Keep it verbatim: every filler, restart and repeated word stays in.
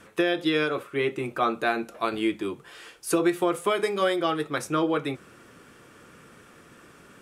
third year of creating content on YouTube. So before further going on with my snowboarding